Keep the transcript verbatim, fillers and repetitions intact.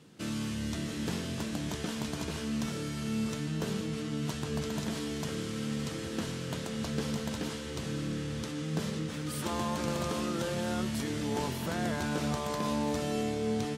Slaughter them to a fat hole.